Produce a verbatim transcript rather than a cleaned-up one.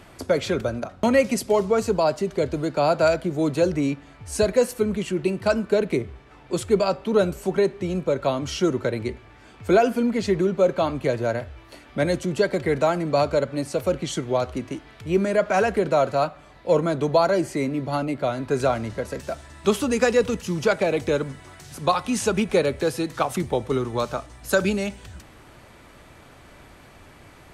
Special बंदा। उन्होंने एक स्पॉट बॉय से बातचीत करते हुए कहा था कि वो जल्द ही सर्कस फिल्म की शूटिंग खत्म करके उसके बाद तुरंत फुकरे तीन पर काम शुरू करेंगे। फिलहाल फिल्म के शेड्यूल पर काम किया जा रहा है। मैंने चूचा का किरदार निभाकर अपने सफर की शुरुआत की थी। ये मेरा पहला किरदार था और मैं दोबारा इसे निभाने का इंतजार नहीं कर सकता। दोस्तों, देखा जाए तो चूचा कैरेक्टर बाकी सभी कैरेक्टर से काफी पॉपुलर हुआ था। सभी ने